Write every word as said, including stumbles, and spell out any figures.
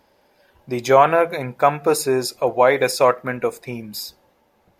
The genre encompasses a wide assortment of themes.